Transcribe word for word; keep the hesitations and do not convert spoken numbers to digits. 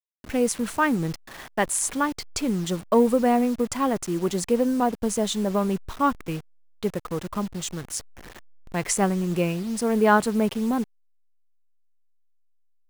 place refinement, that slight tinge of overbearing brutality which is given by the possession of only partly difficult accomplishments, by excelling in games or in the art of making money.